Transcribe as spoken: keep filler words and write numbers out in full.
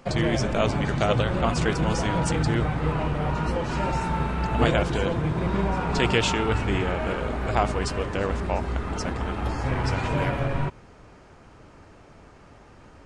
Two, he's a thousand meter paddler, concentrates mostly on C two. I might have to take issue with the, uh, the, the halfway split there with Paul in the second, second there.